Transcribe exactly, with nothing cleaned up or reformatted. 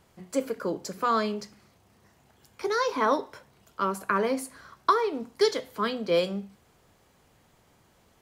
difficult to find. "Can I help?" asked Alice. "I'm good at finding."